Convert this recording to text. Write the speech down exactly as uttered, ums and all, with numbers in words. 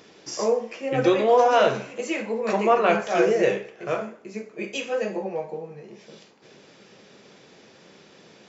okay lah. You don't know what? Is it you go home and take the things out? Is it? Is it? Is it? We eat first then go home or go home then eat first?